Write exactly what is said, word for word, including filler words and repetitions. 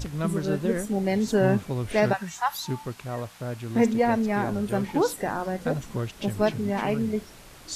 numbers are there. Momente selber geschafft. Weil wir haben ja an unserem Kurs gearbeitet. Das wollten wir eigentlich